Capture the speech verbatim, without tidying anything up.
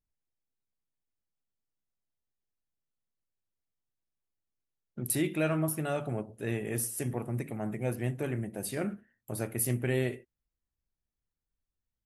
Sí, claro, más que nada como te- es importante que mantengas bien tu alimentación, o sea que siempre